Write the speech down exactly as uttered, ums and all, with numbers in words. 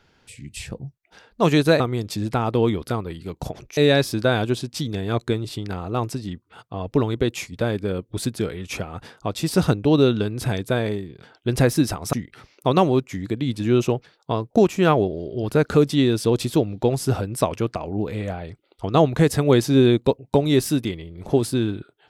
需求。那我觉得在上面其实大家都有这样的一个恐惧 ，A I 时代啊，就是技能要更新啊，让自己啊、呃、不容易被取代的，不是只有 H R 哦，其实很多的人才在人才市场上。哦，那我举一个例子，就是说，呃，过去啊，我我在科技业的时候，其实我们公司很早就导入 A I， 哦，那我们可以称为是工工业 四点零 或是